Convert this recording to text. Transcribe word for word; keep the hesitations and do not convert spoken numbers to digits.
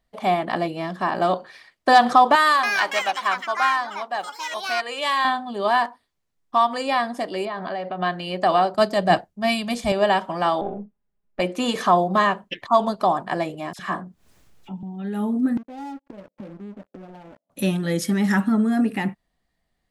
แทนอะไรเงี้ยค่ะ แล้วเตือนเขาบ้าง อาจจะแบบถามเขาบ้างว่าแบบโอเคหรือยัง หรือว่าพร้อมหรือยังเสร็จหรือยังอะไรประมาณนี้ แต่ว่าก็จะแบบไม่ไม่ใช้เวลาของเราไปจี้เขามากเท่าเมื่อก่อนอะไรเงี้ยค่ะ อ๋อแล้วมันก็เกิดผลดีกับตัวเราเองเลยใช่ไหมคะเพื่อเมื่อมีการ